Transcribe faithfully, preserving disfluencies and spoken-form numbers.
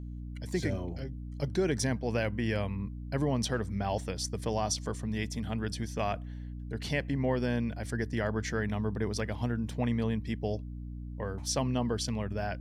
I think so, a, a, a good example of that would be um, everyone's heard of Malthus, the philosopher from the eighteen hundreds who thought there can't be more than, I forget the arbitrary number, but it was like one hundred twenty million people or some number similar to that